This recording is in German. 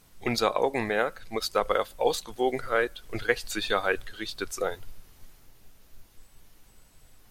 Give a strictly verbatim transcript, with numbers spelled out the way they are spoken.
Unser Augenmerk muss dabei auf Ausgewogenheit und Rechtssicherheit gerichtet sein.